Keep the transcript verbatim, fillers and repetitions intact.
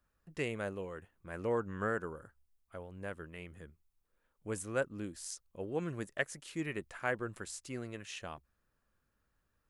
Good day, my lord, my lord murderer, I will never name him, was let loose. A woman was executed at Tyburn for stealing in a shop.